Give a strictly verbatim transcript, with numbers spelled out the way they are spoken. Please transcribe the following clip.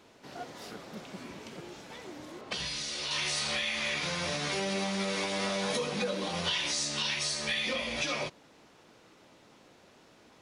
Vanilla ice, ice, baby. Yo, yo.